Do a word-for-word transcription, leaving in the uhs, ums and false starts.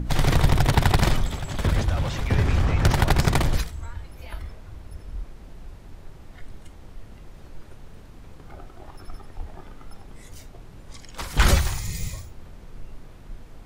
Establishing U A V data spots.